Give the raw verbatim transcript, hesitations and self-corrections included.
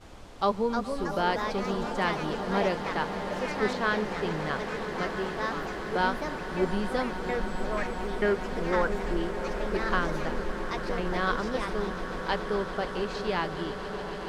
ꯑꯍꯨꯝ ꯁꯨꯕ ꯆꯍꯤꯆꯥꯒꯤ ꯃꯔꯛꯇ ꯀꯨꯁꯥꯟꯁꯤꯡꯅ ꯃꯇꯦꯡ ꯄꯥꯡꯕ ꯕꯨꯙꯤꯖꯝ ꯁꯤꯜꯛ ꯔꯣꯗꯀꯤ ꯈꯨꯠꯊꯥꯡꯗ ꯆꯥꯏꯅꯥ ꯑꯃꯁꯨꯡ ꯑꯇꯣꯞꯄ ꯑꯦꯁꯤꯌꯥꯒꯤ